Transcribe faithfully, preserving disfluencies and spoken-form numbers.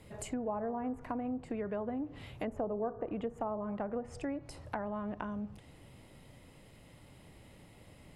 Two water lines coming to your building, and so the work that you just saw along Douglas Street, or along um,